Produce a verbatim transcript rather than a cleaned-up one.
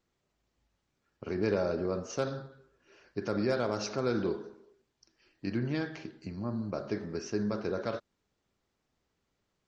Ribera joan zen, eta bihar Abascal heldu. Iruñak iman batek bezain bat erakar